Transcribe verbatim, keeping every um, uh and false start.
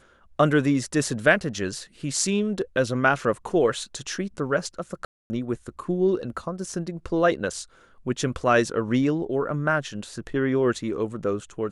Under these disadvantages, he seemed, as a matter of course, to treat the rest of the company with the cool and condescending politeness which implies a real or imagined superiority over those towards